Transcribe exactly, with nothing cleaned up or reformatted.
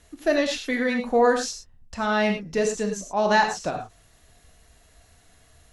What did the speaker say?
Finish figuring course, time, distance, all that stuff.